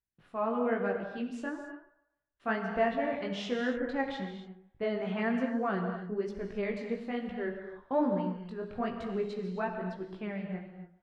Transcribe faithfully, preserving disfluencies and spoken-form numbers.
follower of Ahimsa, finds better and surer protection than in the hands of one who is prepared to defend her only to the point to which his weapons would carry him.